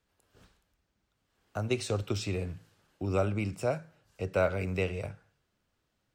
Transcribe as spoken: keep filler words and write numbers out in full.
Handik sortu ziren udalbiltza eta gaindegia.